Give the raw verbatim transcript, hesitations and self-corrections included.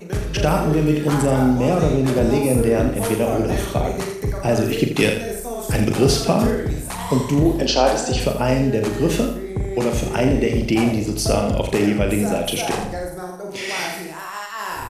Starten wir mit unseren mehr oder weniger legendären Entweder-oder-Fragen. Also ich gebe dir ein Begriffspaar und du entscheidest dich für einen der Begriffe oder für eine der Ideen, die sozusagen auf der jeweiligen Seite stehen.